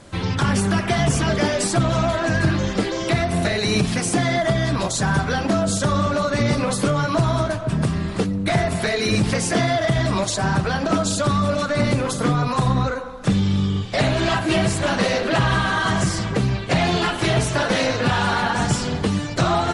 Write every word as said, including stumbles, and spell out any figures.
Hasta que salga el sol, qué felices seremos hablando solo de nuestro amor. Qué felices seremos hablando solo de nuestro amor. En la fiesta de Blas.